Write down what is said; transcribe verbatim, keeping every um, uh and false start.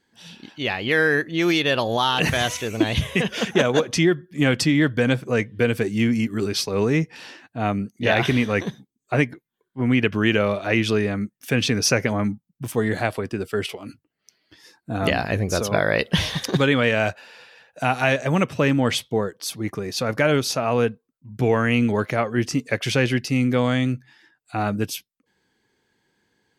Yeah, you're you eat it a lot faster than I. Yeah, what to your you know to your benefit like benefit you eat really slowly. Um, yeah, yeah, I can eat like I think when we eat a burrito, I usually am finishing the second one before you're halfway through the first one. Um, yeah, I think that's so, about right. But anyway, uh, uh, I, I want to play more sports weekly, so I've got a solid, boring workout routine, exercise routine going. Um, that's